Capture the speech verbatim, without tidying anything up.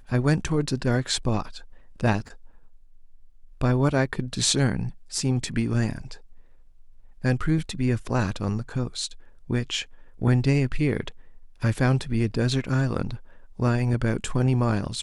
I went towards a dark spot that, by what I could discern, seemed to be land, and proved to be a flat on the coast, which, when day appeared, I found to be a desert island lying about twenty miles